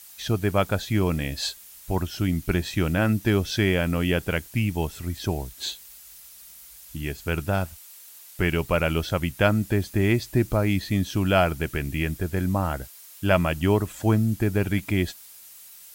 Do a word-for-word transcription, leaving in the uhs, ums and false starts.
hizo de vacaciones por su impresionante océano y atractivos resorts. Y es verdad, pero para los habitantes de este país insular dependiente del mar, la mayor fuente de riqueza